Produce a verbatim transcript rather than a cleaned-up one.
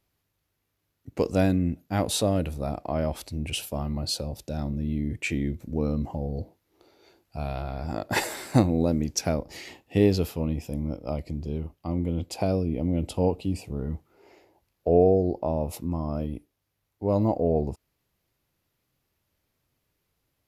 But then outside of that, I often just find myself down the YouTube wormhole. Uh, let me tell, here's a funny thing that I can do. I'm going to tell you, I'm going to talk you through all of my, well, not all of